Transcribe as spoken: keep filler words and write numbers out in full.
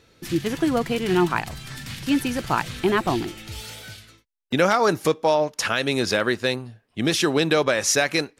Be physically located in Ohio. T N Cs apply. In-app only. You know how in football, timing is everything? You miss your window by a second,